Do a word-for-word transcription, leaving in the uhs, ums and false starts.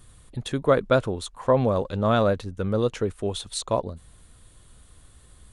In two great battles, Cromwell annihilated the military force of Scotland.